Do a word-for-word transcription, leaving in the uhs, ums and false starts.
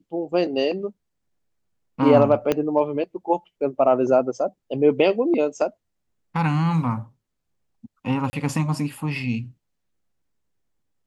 um veneno e ela vai Ah, perdendo o movimento do corpo, ficando paralisada, sabe? É meio bem agoniante, sabe? caramba. Aí ela fica sem conseguir fugir.